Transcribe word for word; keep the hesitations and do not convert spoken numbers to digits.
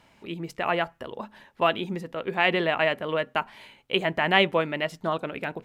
ihmisten ajattelua, vaan ihmiset on yhä edelleen ajatellut, että eihän tämä näin voi mennä, ja sitten on alkanut ikään kuin